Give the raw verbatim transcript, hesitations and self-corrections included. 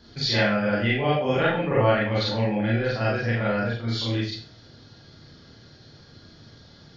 Valenciana de la Llengua podrà comprovar en qualsevol moment les dades declarades pel sol·licitant.